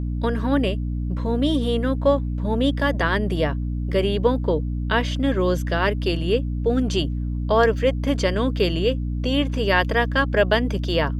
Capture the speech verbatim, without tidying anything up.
उन्होंने, भूमिहीनों को भूमि का दान दिया, गरीबों को, अश्न रोज़गार के लिए पूंजी, और वृद्धजनों के लिए, तीर्थयात्रा का प्रबंध किया।